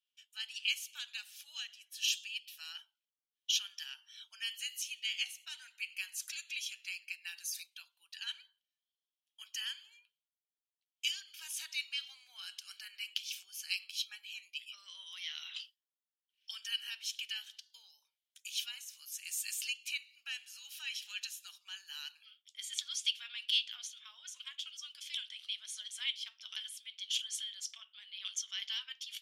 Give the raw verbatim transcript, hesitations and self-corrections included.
war die S-Bahn davor, die zu spät war, schon da. Und dann sitze ich in der S-Bahn und bin ganz glücklich und denke, na, das fängt doch gut an. Und dann, irgendwas hat in mir rumort. Und dann denke ich, wo ist eigentlich mein Handy? Oh, ja. Und dann habe ich gedacht, oh, ich weiß, wo es ist. Es liegt hinten beim Sofa, ich wollte es nochmal laden. Es ist lustig, weil man geht aus dem Haus und hat schon so ein Gefühl und denkt, nee, was soll sein? Ich habe doch alles mit, den Schlüssel, das Portemonnaie und so weiter. Aber tief